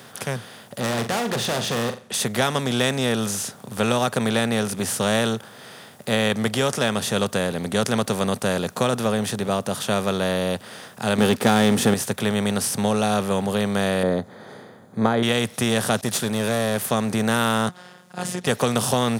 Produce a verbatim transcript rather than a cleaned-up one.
כן. הייתה הרגשה ש, שגם המילניאלס, ולא רק המילניאלס בישראל, מגיעות להם השאלות האלה, מגיעות להם התובנות האלה. כל הדברים שדיברת עכשיו על, על אמריקאים שמסתכלים ימינה שמאלה ואומרים מה יהיה איתי, איך העתיד שלי נראה, איפה המדינה, עשיתי הכל נכון,